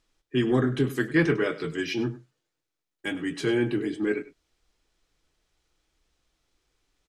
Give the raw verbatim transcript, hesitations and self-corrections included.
He wanted to forget about the vision and return to his meditation.